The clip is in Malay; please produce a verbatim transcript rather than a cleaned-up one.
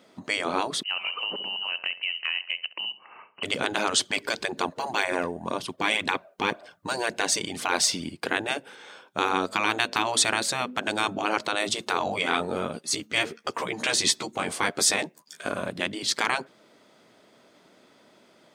Pay your house. Jadi anda harus fikir tentang pembayaran rumah supaya dapat mengatasi inflasi. Kerana uh, kalau anda tahu, saya rasa pendengar Bual Harta Energy tahu yang uh, C P F accrued interest is two point five percent. Uh, jadi sekarang